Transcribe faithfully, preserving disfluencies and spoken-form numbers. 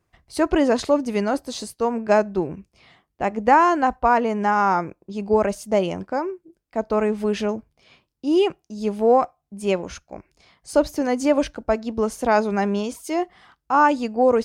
Все произошло в девяносто шестом году. Тогда напали на Егора Сидоренко, который выжил, и его девушку. Собственно, девушка погибла сразу на месте, а Егору